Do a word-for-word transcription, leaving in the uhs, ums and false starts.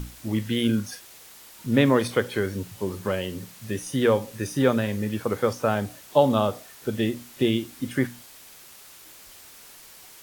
we build memory structures in people's brain. They see your, they see your name maybe for the first time or not, but they, they, it